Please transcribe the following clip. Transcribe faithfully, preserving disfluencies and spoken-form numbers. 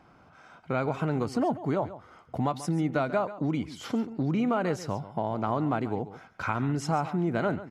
라고 하는 것은 없고요. 고맙습니다가 우리, 순 우리말에서 어, 나온 말이고 감사합니다는